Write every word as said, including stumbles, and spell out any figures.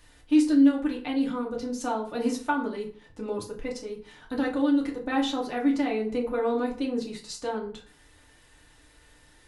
He's done nobody any harm but himself, and his family, the more's the pity, and I go and look at the bare shelves every day and think where all my things used to stand.